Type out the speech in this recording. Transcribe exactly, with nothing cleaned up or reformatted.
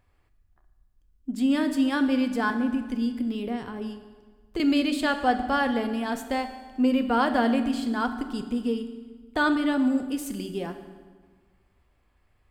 जि'यां जि'यां मेरे जाने दी तरीक नेड़ै आई ते मेरे शा पदभार लैने आस्तै मेरे बाद आह्‌ले दी शनाखत कीती गेई तां मेरा मूंह् हिस्सली गेआ।